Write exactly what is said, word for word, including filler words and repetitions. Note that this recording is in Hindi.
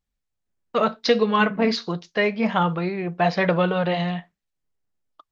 तो अक्षय कुमार भाई सोचता है कि हाँ भाई पैसे डबल हो रहे हैं।